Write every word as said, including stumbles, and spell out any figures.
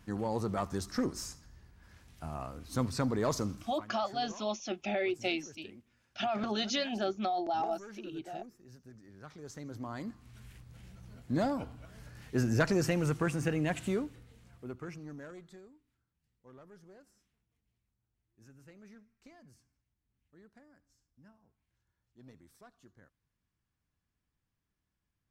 your walls about this truth. Uh, some, somebody else... Pork cutlet is also very tasty, but our religion does not allow us to eat it. Is it exactly the same as mine? No. Is it exactly the same as the person sitting next to you? Or the person you're married to? Or lovers with? Is it the same as your kids? Or your parents? No. It may reflect your parents.